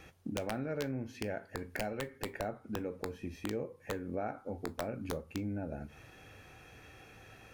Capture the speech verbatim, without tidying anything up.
Davant la renúncia el càrrec de cap de l'oposició el va ocupar Joaquim Nadal.